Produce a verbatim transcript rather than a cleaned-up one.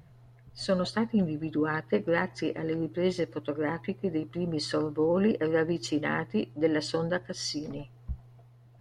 Sono state individuate grazie alle riprese fotografiche dei primi sorvoli ravvicinati della sonda Cassini.